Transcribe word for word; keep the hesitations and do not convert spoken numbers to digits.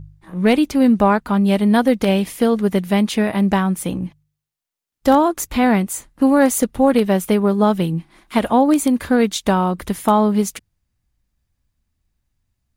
ready to embark on yet another day filled with adventure and bouncing. Dog's parents, who were as supportive as they were loving, had always encouraged Dog to follow his dreams.